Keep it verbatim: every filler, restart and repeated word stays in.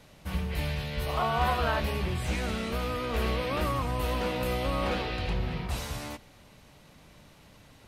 All I need is you.